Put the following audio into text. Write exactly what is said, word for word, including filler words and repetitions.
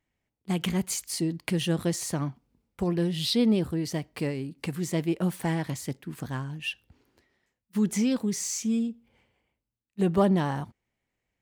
La gratitude que je ressens pour le généreux accueil que vous avez offert à cet ouvrage. Vous dire aussi le bonheur